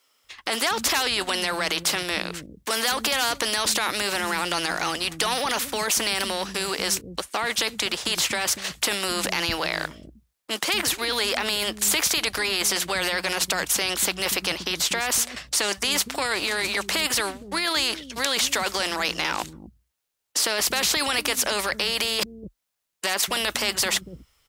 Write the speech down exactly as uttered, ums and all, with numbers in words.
And they'll tell you when they're ready to move. When they'll get up and they'll start moving around on their own. You don't want to force an animal who is lethargic due to heat stress to move anywhere. And pigs really, I mean, sixty degrees is where they're going to start seeing significant heat stress. So these poor, your, your pigs are really, really struggling right now. So especially when it gets over eighty, that's when the pigs are